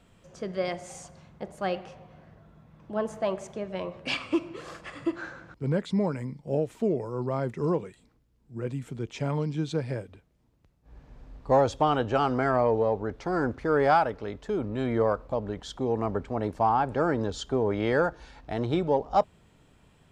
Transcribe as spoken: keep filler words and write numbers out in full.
to this. It's like once Thanksgiving. The next morning, all four arrived early, ready for the challenges ahead. Correspondent John Merrow will return periodically to New York Public School number twenty-five during this school year, and he will up